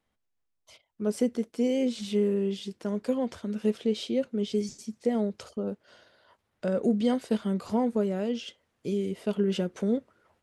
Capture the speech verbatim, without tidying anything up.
Bah, cet été, je j'étais encore en train de réfléchir, mais j'hésitais entre, heu, ou bien faire un grand voyage et faire le Japon